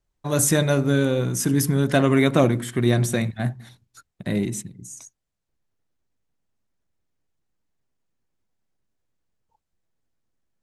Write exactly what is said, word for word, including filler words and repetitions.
Aquela cena de serviço militar obrigatório que os coreanos têm, não é? É isso, é isso.